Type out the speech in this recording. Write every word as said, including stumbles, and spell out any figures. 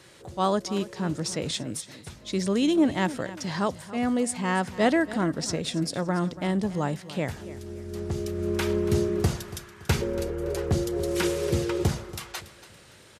Quality Conversations. She's leading an effort to help families have better conversations around end-of-life care.